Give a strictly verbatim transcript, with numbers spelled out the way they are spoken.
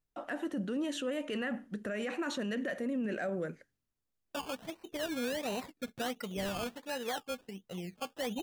وقفت الدنيا شوية كأنها بتريحنا عشان نبدأ تاني من الأول. اه تحسي كده ان هي ريحت السايكل، يعني انا فاكره الوقت في الفتره دي